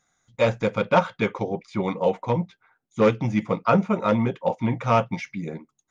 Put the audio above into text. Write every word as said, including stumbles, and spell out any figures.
Erst der Verdacht der Korruption aufkommt, sollten Sie von Anfang an mit offenen Karten spielen.